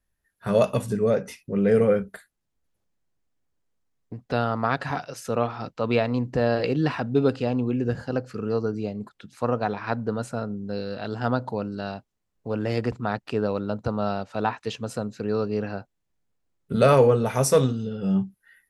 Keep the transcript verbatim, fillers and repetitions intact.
هوقف دلوقتي ولا ايه رأيك؟ انت معاك حق الصراحة. طب يعني انت ايه اللي حببك يعني وايه اللي دخلك في الرياضة دي؟ يعني كنت بتتفرج على حد مثلا آه، ألهمك، ولا ولا هي جت معاك كده، ولا انت ما فلحتش مثلا في رياضة غيرها؟ لا، هو اللي حصل